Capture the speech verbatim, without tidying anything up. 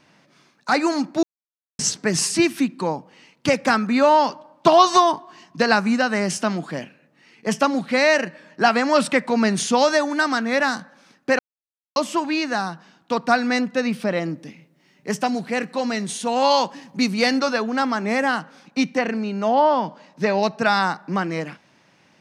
Hay un punto específico que cambió todo de la vida de esta mujer. Esta mujer la vemos que comenzó de una manera, pero su vida totalmente diferente. Esta mujer comenzó viviendo de una manera y terminó de otra manera.